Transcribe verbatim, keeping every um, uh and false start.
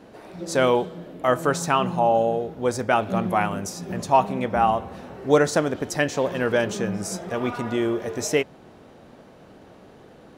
So our first town hall was about gun violence and talking about what are some of the potential interventions that we can do at the state.